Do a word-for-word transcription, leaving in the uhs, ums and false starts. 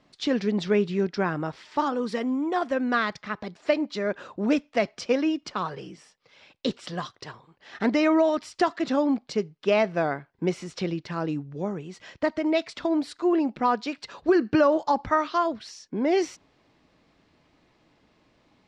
children's radio drama follows another madcap adventure with the Tilly Tollys. It's lockdown and they are all stuck at home together. Missus Tilly Tolly worries that the next homeschooling project will blow up her house. Miss